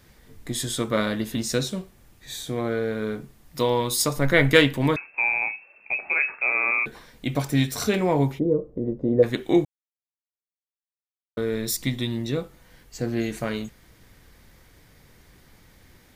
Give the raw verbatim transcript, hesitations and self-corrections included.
Que ce soit bah, les félicitations. Que ce soit. Euh, dans certains cas, un gars, pour moi. Il partait de très loin à reculer. Hein. Il, était, il avait aucun euh, skill de ninja. Ça avait. Enfin. Il...